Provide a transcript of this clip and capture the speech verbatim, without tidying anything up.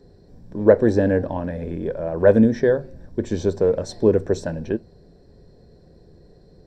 represented on a uh, revenue share, which is just a, a split of percentages.